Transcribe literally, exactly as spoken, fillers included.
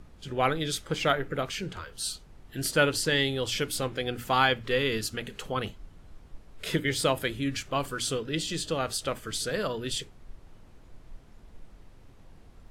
So why don't you just push out your production times? Instead of saying you'll ship something in five days, make it twenty. Give yourself a huge buffer so at least you still have stuff for sale. At least you